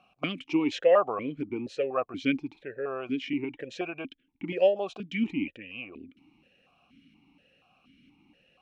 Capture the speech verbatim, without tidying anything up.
Mountjoy Scarborough had been so represented to her that she had considered it to be almost a duty to yield.